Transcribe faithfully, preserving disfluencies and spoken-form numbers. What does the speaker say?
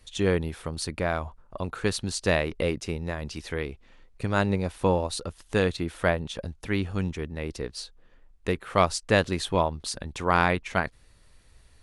journey from Ségou on Christmas Day eighteen ninety-three, commanding a force of thirty French and three hundred natives. They crossed deadly swamps and dry track